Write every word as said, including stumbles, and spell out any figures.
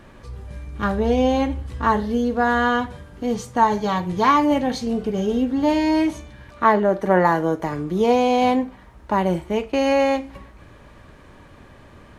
A ver, arriba está Jack Jack de Los Increíbles. Al otro lado también. Parece que